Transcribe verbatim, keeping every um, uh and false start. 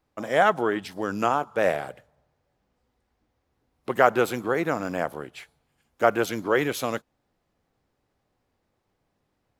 On average, we're not bad. But God doesn't grade on an average. God doesn't grade us on a